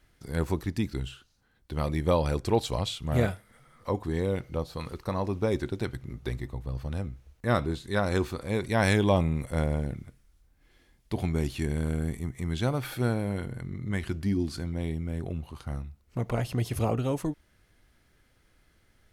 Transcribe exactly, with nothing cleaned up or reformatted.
Heel veel kritiek dus. Terwijl hij wel heel trots was, maar ja. ook weer dat van, het kan altijd beter. Dat heb ik denk ik ook wel van hem. Ja, dus ja, heel, veel, heel, ja, heel lang uh, toch een beetje uh, in, in mezelf uh, mee gedeeld en mee, mee omgegaan. Maar praat je met je vrouw erover?